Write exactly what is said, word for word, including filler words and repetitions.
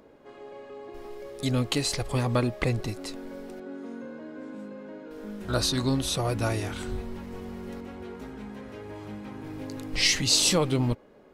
Il encaisse la première balle pleine tête. La seconde sera derrière. Je suis sûr de mon